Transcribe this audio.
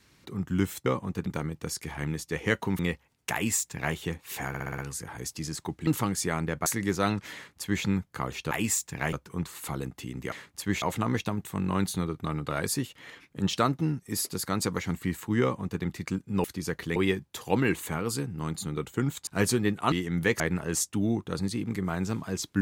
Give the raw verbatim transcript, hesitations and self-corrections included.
und Lüfter unter dem damit das Geheimnis der Herkunft. Geistreiche Verse heißt dieses Couplet. Anfangsjahren der Bastelgesang zwischen Karlstadt und Valentin. Die Zwischenaufnahme stammt von neunzehnhundertneununddreißig. Entstanden ist das Ganze aber schon viel früher unter dem Titel Noch dieser Klänge Trommelverse neunzehnhundertfünfzehn. Also in den An im Wechseln als Duo, da sind sie eben gemeinsam als